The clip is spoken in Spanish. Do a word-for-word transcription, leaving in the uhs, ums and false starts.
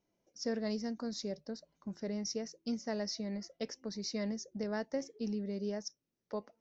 Se organizan conciertos, conferencias, instalaciones, exposiciones, debates y librerías pop-up.